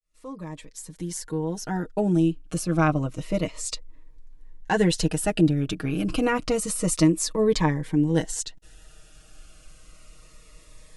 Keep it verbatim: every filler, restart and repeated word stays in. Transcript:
Full graduates of these schools are only the survival of the fittest. Others take a secondary degree and can act as assistants or retire from the list.